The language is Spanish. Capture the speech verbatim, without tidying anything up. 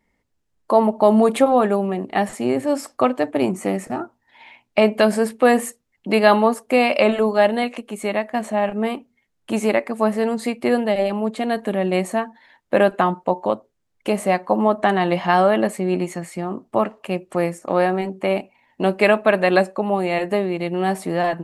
como con mucho volumen, así esos corte princesa. Entonces, pues, digamos que el lugar en el que quisiera casarme, quisiera que fuese en un sitio donde haya mucha naturaleza, pero tampoco que sea como tan alejado de la civilización, porque pues obviamente no quiero perder las comodidades de vivir en una ciudad,